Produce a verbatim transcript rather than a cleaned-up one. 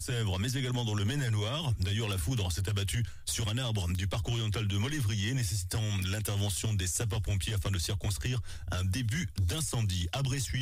Sèvres, mais également dans le Maine-et-Loire. D'ailleurs, la foudre s'est abattue sur un arbre du parc oriental de Molévrier, nécessitant l'intervention des sapeurs-pompiers afin de circonscrire un début d'incendie. À Bressuire.